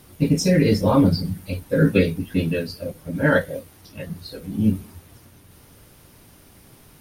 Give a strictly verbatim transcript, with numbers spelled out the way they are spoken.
They considered Islamism a third way between those of America and the Soviet Union.